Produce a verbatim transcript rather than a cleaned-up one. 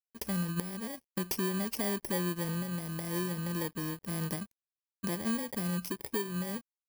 mukene bene otiyo nen calo president me namba aryo me lobo Uganda dok en bene kany ki kidne